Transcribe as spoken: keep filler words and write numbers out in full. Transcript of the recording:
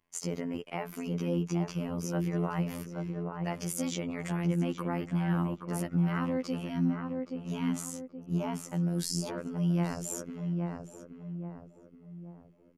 in the everyday details of your life. That decision you're trying to make right now, does it matter to him? Yes, yes, and most certainly yes.